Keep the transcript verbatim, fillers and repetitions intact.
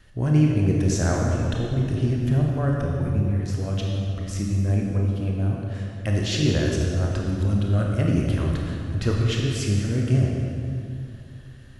One evening at this hour, he told me that he had found Martha waiting near his lodging on the preceding night when he came out, and that she had asked him not to leave London on any account until he should have seen her again.